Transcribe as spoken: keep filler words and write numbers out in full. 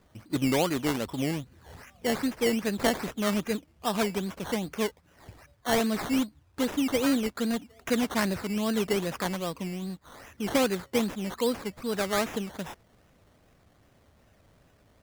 i den nordlige del af kommunen? Jeg synes, det er en fantastisk måde at holde demonstration på. Og jeg må sige, det synes jeg egentlig kun er kendetegnet for den nordlige del af Skanderborg Kommune. Vi så det i forbindelse med skolestruktur, der var også